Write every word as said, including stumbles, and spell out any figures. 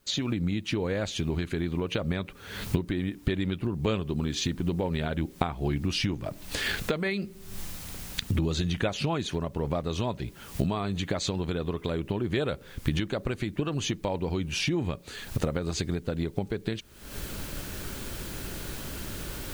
o limite oeste do referido loteamento no perímetro urbano do município do Balneário Arroio do Silva. Também duas indicações foram aprovadas ontem. Uma indicação do vereador Clailton Oliveira pediu que a Prefeitura Municipal do Arroio do Silva, através da Secretaria competente,